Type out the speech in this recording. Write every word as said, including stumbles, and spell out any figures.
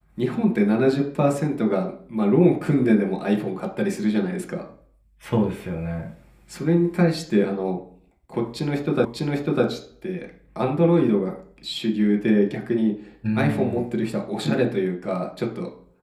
日本って ななじゅっパーセント が、まあ、ローン組んででも iPhone 買ったりするじゃないですか。そうですよね。それに対してあのこっちの人たち、こっちの人たちって Android が主流で、逆に う iPhone 持っん。てる人はおしゃれというかちょっと